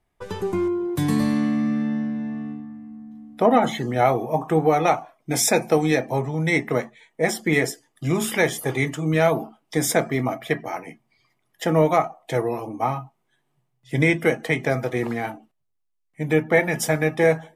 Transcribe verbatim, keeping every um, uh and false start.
သောရရှိများကိုအောက်တိုဘာလ၂၃ရက်ဗုဒ္ဓဟူးနေ့အတွက် S B S News Flash သတင်းထူးများကိုတင်ဆက်ပေးမှာဖြစ်ပါတယ်။ကျွန်တော်က Darryl အောင်ပါ။ယနေ့အတွက်ထိပ်တန်းသတင်းများ Independent Senator